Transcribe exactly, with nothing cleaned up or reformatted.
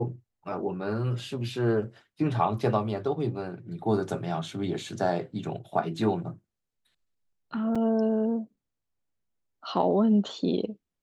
啊，我们是不是经常见到面都会问你过得怎么样？是不是也是在一种怀旧呢？呃，好问题。